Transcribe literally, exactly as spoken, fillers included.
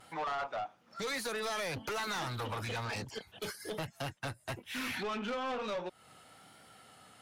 Io ho visto arrivare planando praticamente. Buongiorno.